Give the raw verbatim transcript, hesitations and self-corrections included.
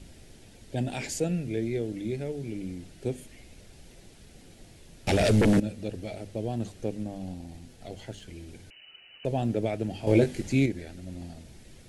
كان احسن ليا وليها وللطفل على قد ما نقدر بقى. طبعا اخترنا اوحش ال... طبعا ده بعد محاولات كتير يعني، ما